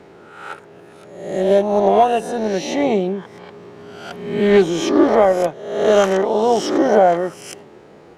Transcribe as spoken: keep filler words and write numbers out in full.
And then when the one that's in the machine, you use a screwdriver to get under a little screwdriver